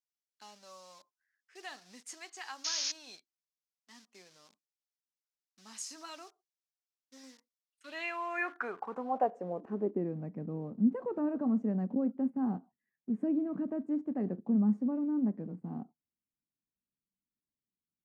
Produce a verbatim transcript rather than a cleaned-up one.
あの、普段めちゃめちゃ甘い、なんていうの、マシュマロ？うん。それをよく子供たちも食べてるんだけど、見たことあるかもしれない。こういったさ、うさぎの形してたりとか、これマシュマロなんだけどさ。